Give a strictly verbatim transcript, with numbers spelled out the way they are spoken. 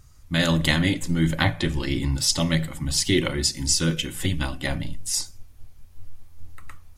Male gametes move actively in the stomach of mosquitoes in search of female gametes.